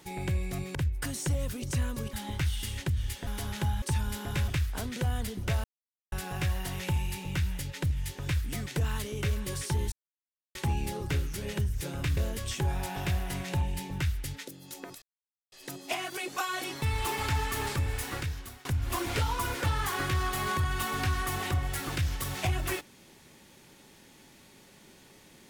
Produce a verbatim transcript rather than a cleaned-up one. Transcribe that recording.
Cause every time we touch, I'm blinded by you got it in your system. Feel the rhythm, the drive. Everybody for your ride. Every